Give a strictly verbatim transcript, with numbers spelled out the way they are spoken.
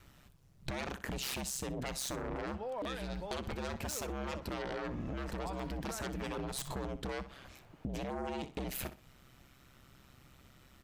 Thor crescesse da solo, esatto. Poteva anche essere un altro, un'altra cosa molto interessante, che era lo scontro di lui e il fratello